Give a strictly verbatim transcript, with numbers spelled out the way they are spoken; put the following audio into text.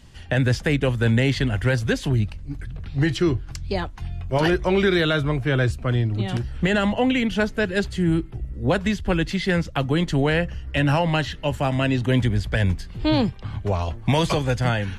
and the State of the Nation address this week. Me too. Yeah. Only, I, only realize Mangfiala is Spanish. Yeah. I mean, I'm only interested as to what these politicians are going to wear and how much of our money is going to be spent. Hmm. Wow. Most of the time.